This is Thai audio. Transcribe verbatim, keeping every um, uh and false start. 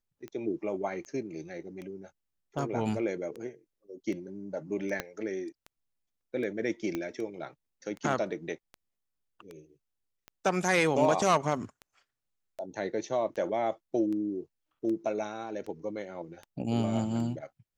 จมูกเราไวขึ้นหรือไงก็ไม่รู้นะช่วงหลังก็เลยแบบเฮ้ยกลิ่นมันแบบรุนแรงก็เลยก็เลยไม่ได้กินแล้วช่วงหลังเคยกินตอนเด็กๆตำไทยผมก็ชอบครับตำไทยก็ชอบแต่ว่าปูปูปลาร้าอะไรผมก็ไม่เอานะเพราะว่ามันแบบ